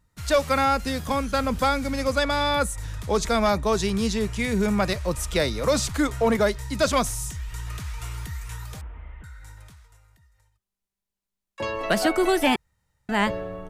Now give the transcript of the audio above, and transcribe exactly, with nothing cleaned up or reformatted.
ちゃおうかなという魂胆の番組でございます。お時間はごじにじゅうきゅうふんまでお付き合いよろしくお願いいたします。和食御膳は